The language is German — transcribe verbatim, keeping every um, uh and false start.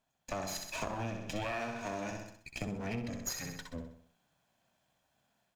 Das Paul Gerhardt Gemeindezentrum.